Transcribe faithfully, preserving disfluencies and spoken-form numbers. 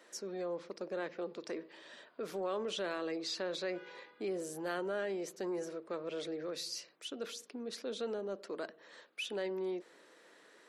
Ją fotografią tutaj w Łomży, ale i szerzej jest znana i jest to niezwykła wrażliwość. Przede wszystkim myślę, że na naturę. Przynajmniej